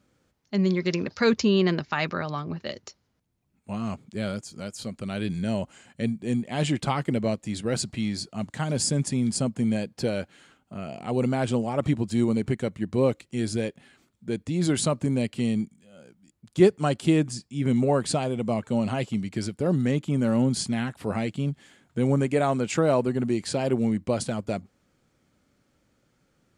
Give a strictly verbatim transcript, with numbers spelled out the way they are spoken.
And then you're getting the protein and the fiber along with it. Wow. Yeah, that's that's something I didn't know. And and as you're talking about these recipes, I'm kind of sensing something that uh, uh, I would imagine a lot of people do when they pick up your book, is that that these are something that can uh, get my kids even more excited about going hiking, because if they're making their own snack for hiking, then when they get out on the trail, they're going to be excited when we bust out that